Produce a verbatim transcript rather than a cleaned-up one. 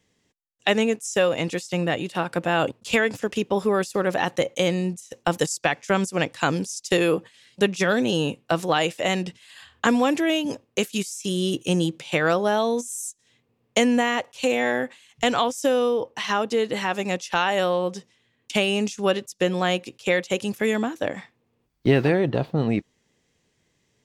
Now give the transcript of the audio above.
I think it's so interesting that you talk about caring for people who are sort of at the end of the spectrums when it comes to the journey of life. And I'm wondering if you see any parallels in that care. And also, how did having a child change what it's been like caretaking for your mother? Yeah, there are definitely